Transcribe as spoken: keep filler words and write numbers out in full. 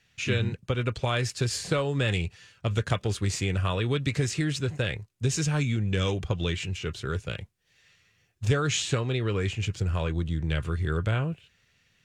Mm-hmm. But it applies to so many of the couples we see in Hollywood, because here's the thing. This is how you know publicationships are a thing. There are so many relationships in Hollywood you never hear about.